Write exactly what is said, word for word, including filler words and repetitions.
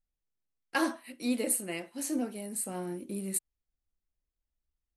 あ、いいですね。星野源さん、いいです。